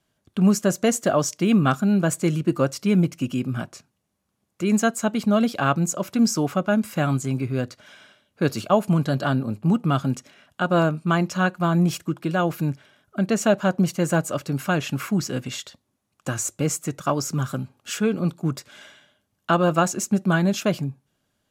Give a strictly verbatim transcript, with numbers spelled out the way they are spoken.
Du musst das Beste aus dem machen, was der liebe Gott dir mitgegeben hat. Den Satz habe ich neulich abends auf dem Sofa beim Fernsehen gehört. Hört sich aufmunternd an und mutmachend, aber mein Tag war nicht gut gelaufen und deshalb hat mich der Satz auf dem falschen Fuß erwischt. Das Beste draus machen, schön und gut. Aber was ist mit meinen Schwächen?